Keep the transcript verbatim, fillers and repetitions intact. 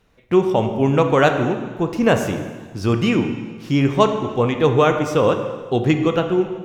এইটো সম্পূৰ্ণ কৰাটো কঠিন আছিল যদিও শীৰ্ষত উপনীত হোৱাৰ পিছত অভিজ্ঞতাটো